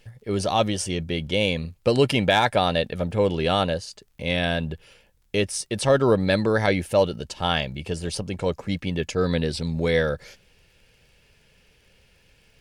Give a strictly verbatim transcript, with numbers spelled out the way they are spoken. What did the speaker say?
It was obviously a big game, but looking back on it, if I'm totally honest, and it's it's hard to remember how you felt at the time because there's something called creeping determinism where